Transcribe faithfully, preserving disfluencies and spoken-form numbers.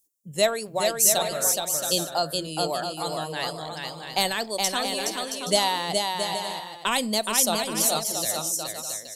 very white very suburbs in, of New York, New York on Long Island. Long Island. And I will and tell, I you tell you that, that, that I never I saw police officers